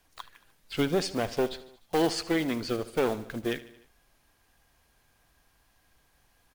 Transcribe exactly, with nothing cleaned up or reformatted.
Through this method, all screenings of a film can be